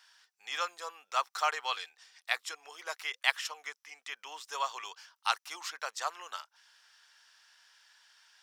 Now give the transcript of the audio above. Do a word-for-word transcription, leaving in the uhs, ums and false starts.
নিরঞ্জন দাবখাড়ে বলেন, একজন মহিলাকে একসঙ্গে তিনটে ডোজ দেওয়া হলো আর কেউ সেটা জানল না।